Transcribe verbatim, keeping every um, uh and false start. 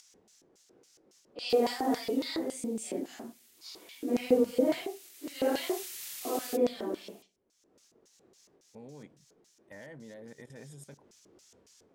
Era una descensión. Me gusta Uy, eh, mira, ese, ese está